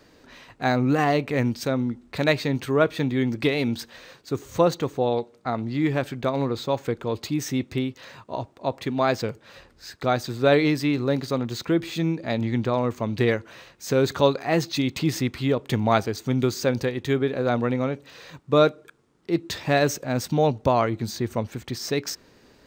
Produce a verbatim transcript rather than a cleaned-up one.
and lag and some connection interruption during the games. So first of all, um, you have to download a software called T C P Op Optimizer. So guys, it's very easy. Link is on the description and you can download from there. So it's called S G T C P Optimizer. It's Windows seven thirty-two bit as I'm running on it, but it has a small bar you can see from fifty-six.